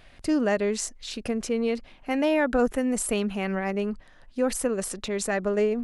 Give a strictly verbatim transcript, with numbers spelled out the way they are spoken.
Two letters, she continued, and they are both in the same handwriting. Your solicitors, I believe.